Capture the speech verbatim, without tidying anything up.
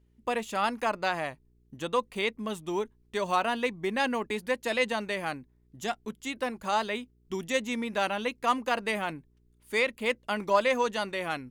ਪਰੇਸ਼ਾਨ ਕਰਦਾ ਹੈ ਜਦੋਂ ਖੇਤ ਮਜ਼ਦੂਰ ਤਿਉਹਾਰਾਂ ਲਈ ਬਿਨਾਂ ਨੋਟਿਸ ਦੇ ਚਲੇ ਜਾਂਦੇ ਹਨ ਜਾਂ ਉੱਚੀ ਤਨਖ਼ਾਹ ਲਈ ਦੂਜੇ ਜ਼ਿਮੀਂਦਾਰਾਂ ਲਈ ਕੰਮ ਕਰਦੇ ਹਨ। ਫਿਰ ਖੇਤ ਅਣਗੌਲੇ ਹੋ ਜਾਂਦੇ ਹਨ।